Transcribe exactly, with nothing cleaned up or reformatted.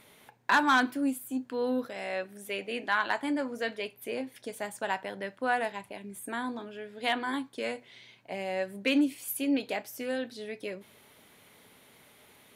Avant tout ici pour euh, vous aider dans l'atteinte de vos objectifs, que ce soit la perte de poids, le raffermissement. Donc je veux vraiment que euh, vous bénéficiez de mes capsules, puis je veux que vous